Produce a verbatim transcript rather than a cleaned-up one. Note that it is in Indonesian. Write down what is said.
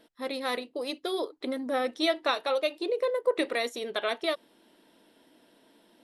hari-hariku itu dengan bahagia, Kak. Kalau kayak gini kan aku depresi, entar lagi aku